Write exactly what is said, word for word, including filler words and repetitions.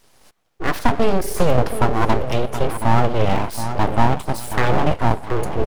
After being sealed for more than eighty-four years, the vault was finally opened in